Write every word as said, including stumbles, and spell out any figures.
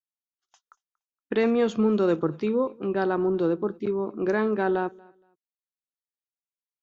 Premios Mundo Deportivo, Gala Mundo Deportivo, Gran Gala